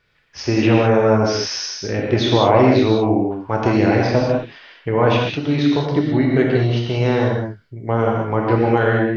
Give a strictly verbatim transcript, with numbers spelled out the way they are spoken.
sejam elas é, pessoais ou materiais, sabe? Eu acho que tudo isso contribui para que a gente tenha uma, uma gama maior